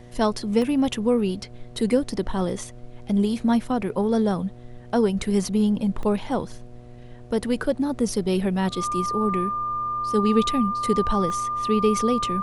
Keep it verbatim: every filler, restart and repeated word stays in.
felt very much worried to go to the palace and leave my father all alone, owing to his being in poor health. But we could not disobey Her Majesty's order, so we returned to the palace three days later.